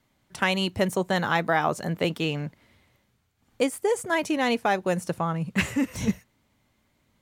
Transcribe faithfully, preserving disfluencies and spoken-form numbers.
tiny pencil-thin eyebrows and thinking, is this nineteen ninety-five Gwen Stefani?